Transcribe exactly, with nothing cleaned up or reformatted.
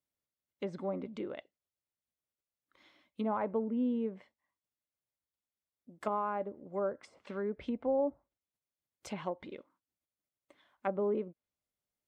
is going to do it. You know, I believe God works through people to help you. I believe